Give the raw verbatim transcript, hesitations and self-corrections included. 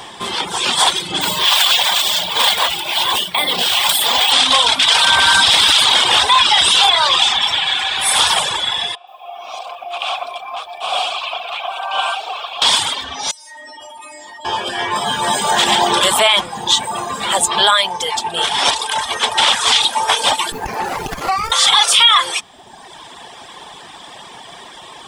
Enemy has slain more. Mega kill! Revenge has blinded me. Attack!